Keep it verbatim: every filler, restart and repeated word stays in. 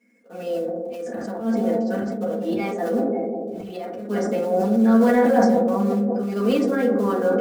mi escaso conocimiento sobre psicología, de salud, diría que pues tengo una buena relación con, conmigo misma y con los